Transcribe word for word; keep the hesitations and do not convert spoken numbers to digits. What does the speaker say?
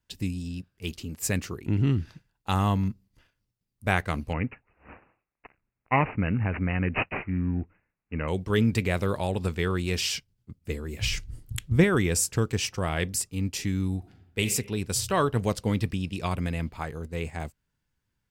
to the eighteenth century. Mm-hmm. Um, back on point, Hoffman has managed to, you know, bring together all of the various, various, various Turkish tribes into basically the start of what's going to be the Ottoman Empire. They have